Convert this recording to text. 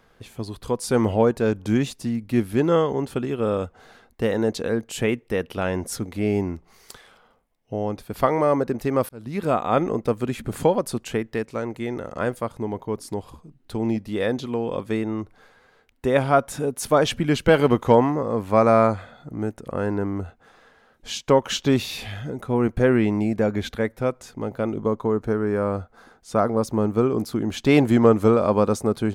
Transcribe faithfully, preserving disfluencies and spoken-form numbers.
Ich versuche trotzdem heute durch die Gewinner und Verlierer der N H L Trade Deadline zu gehen. Und wir fangen mal mit dem Thema Verlierer an. Und da würde ich, bevor wir zur Trade Deadline gehen, einfach nur mal kurz noch Tony DeAngelo erwähnen. Der hat zwei Spiele Sperre bekommen, weil er mit einem Stockstich Corey Perry niedergestreckt hat. Man kann über Corey Perry ja sagen, was man will und zu ihm stehen, wie man will, aber das ist natürlich